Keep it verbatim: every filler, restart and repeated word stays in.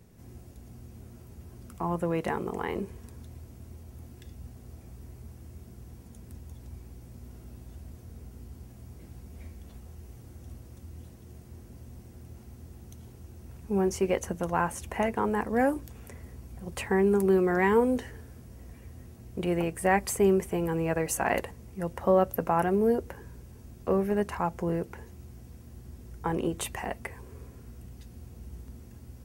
all the way down the line. Once you get to the last peg on that row, you'll turn the loom around and do the exact same thing on the other side. You'll pull up the bottom loop over the top loop on each peg.